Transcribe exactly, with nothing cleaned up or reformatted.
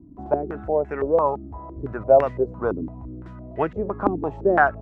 back and forth in a row to develop this rhythm. Once you've accomplished that,